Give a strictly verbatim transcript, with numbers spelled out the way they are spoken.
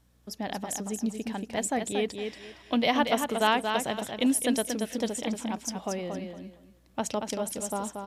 wo es mir halt einfach so signifikant besser geht. Und er hat was gesagt, was einfach instant dazu geführt hat, dass ich angefangen habe zu heulen. Was glaubt ihr, was das war?